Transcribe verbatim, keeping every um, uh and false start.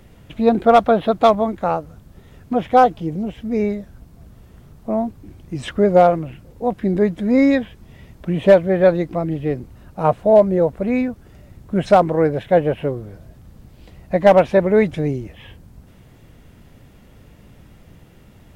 Podia parar para essa tal bancada, mas cá aqui não subia. Pronto, e descuidarmos. Ao fim de oito dias, por isso às vezes já digo para a minha gente, há fome e ao frio, que o está a morrer das caixas de saúde. Acaba sempre oito dias.